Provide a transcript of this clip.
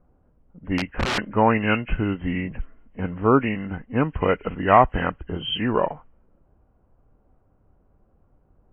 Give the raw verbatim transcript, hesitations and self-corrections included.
the current going into the inverting input of the op amp is zero.